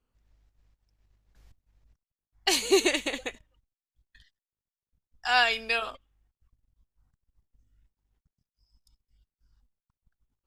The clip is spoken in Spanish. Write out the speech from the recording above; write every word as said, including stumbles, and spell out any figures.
Ay, no.